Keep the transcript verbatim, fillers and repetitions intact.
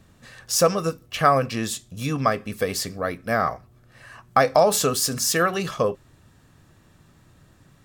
some of the challenges you might be facing right now. I also sincerely hope